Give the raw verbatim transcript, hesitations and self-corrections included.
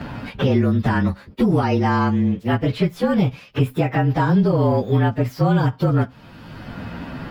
è lontano. Tu hai la, la percezione che stia cantando una persona attorno a